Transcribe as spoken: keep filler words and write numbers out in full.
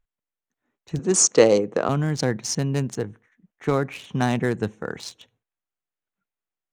To this day, the owners are descendants of George Schneider the First.